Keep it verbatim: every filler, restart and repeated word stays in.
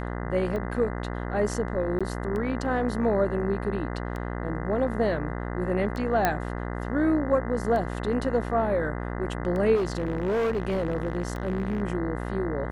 They had cooked, I suppose, three times more than we could eat, and one of them, with an empty laugh, threw what was left into the fire, which blazed and roared again over this unusual fuel.